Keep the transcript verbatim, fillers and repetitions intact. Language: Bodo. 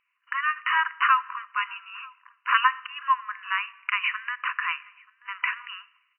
गोनांथार थाव कम्पानिनि फालांगि मावमोनलाइ गायसननो थाखाय नोंथांनि